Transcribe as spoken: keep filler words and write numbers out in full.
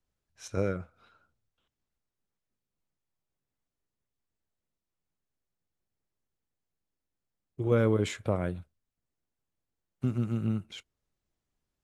Ça, ouais, ouais, je suis pareil. Mm, mm, mm, mm.